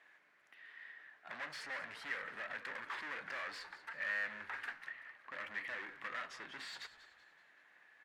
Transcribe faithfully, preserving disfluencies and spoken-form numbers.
And one slot in here that I don't have a clue what it does, um, quite hard to make out, but that's it, just